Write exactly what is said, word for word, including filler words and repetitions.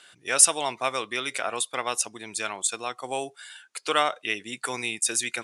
Ja sa volám Pavel Bielik a rozprávať sa budem s Janou Sedlákovou, ktorá jej výkony cez víkend